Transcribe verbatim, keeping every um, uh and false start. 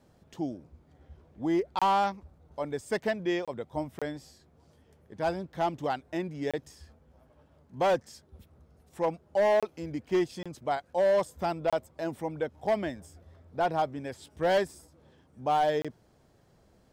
two. We are on the second day of the conference. It hasn't come to an end yet, but from all indications, by all standards, and from the comments that have been expressed by